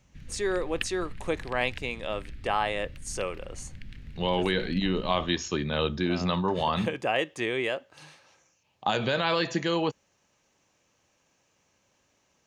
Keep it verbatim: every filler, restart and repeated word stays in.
What's your what's your quick ranking of diet sodas? Well, we you obviously know Dew's uh, number one. Diet Dew, yep. I then I like to go with